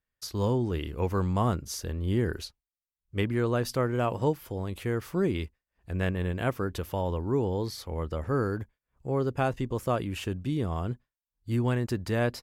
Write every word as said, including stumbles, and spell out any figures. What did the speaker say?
slowly over months and years. Maybe your life started out hopeful and carefree, and then in an effort to follow the rules or the herd or the path people thought you should be on, you went into debt